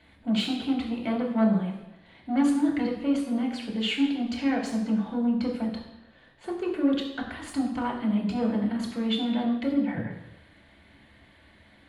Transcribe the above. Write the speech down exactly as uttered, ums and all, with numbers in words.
when she came to the end of one life, it must not be to face the next with the shrinking terror of something wholly different, something for which accustomed thought and ideal and aspiration had unfitted her.